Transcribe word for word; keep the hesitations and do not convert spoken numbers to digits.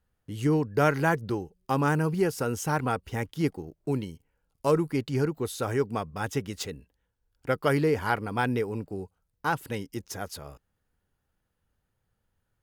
यो डरलाग्दो, अमानवीय संसारमा फ्याँकिएको उनी अरू केटीहरूको सहयोगमा बाँचेकी छिन् र कहिल्यै हार नमान्ने उनको आफ्नै इच्छा छ।